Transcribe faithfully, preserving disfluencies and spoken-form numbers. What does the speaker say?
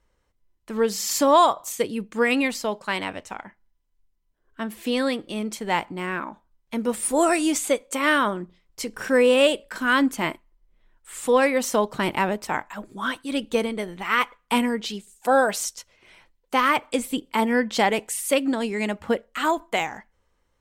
the results that you bring your soul client avatar. I'm feeling into that now. And before you sit down to create content for your soul client avatar, I want you to get into that energy first. That is the energetic signal you're going to put out there.